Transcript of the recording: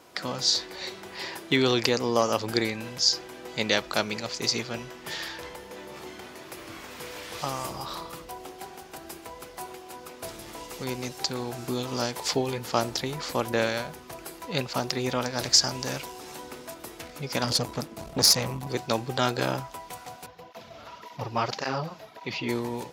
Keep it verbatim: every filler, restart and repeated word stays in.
because you will get a lot of greens in the upcoming of this event. Uh, we need to build like full infantry for the infantry hero like Alexander. You can also put the same with Nobunaga or Martel if you